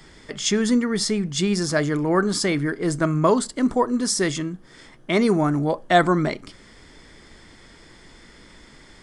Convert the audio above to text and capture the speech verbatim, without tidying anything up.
Choosing to receive Jesus as your Lord and Savior is the most important decision anyone will ever make.